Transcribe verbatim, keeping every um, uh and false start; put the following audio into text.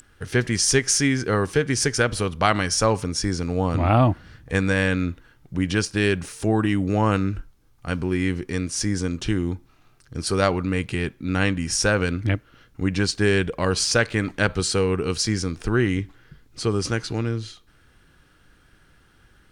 or fifty-six seasons or fifty-six episodes by myself in season one. Wow. And then we just did forty-one, I believe, in season two. And so that would make it ninety-seven. Yep. We just did our second episode of season three. So this next one is